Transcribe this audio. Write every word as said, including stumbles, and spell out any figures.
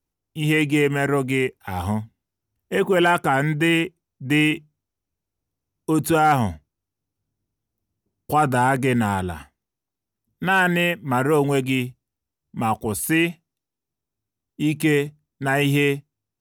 ihe ga-emerụ gị ahụ. Ekwela ka ndị dị otu ahụ kwadaa gị n'ala. Naanị mara onwe gị ma kwụsị ike na ihe